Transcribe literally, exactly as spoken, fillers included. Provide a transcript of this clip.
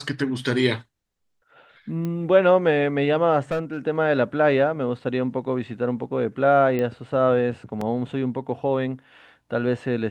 ¿Qué te gustaría? Mm, Bueno, me, me llama bastante el tema de la playa. Me gustaría un poco visitar un poco de playas, tú sabes, como aún soy un poco joven, tal vez el